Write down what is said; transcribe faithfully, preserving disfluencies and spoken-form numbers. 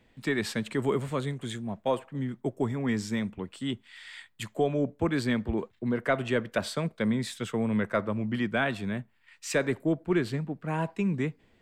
Interessante, que eu vou, eu vou fazer inclusive uma pausa, porque me ocorreu um exemplo aqui de como, por exemplo, o mercado de habitação, que também se transformou no mercado da mobilidade, né, se adequou, por exemplo, para atender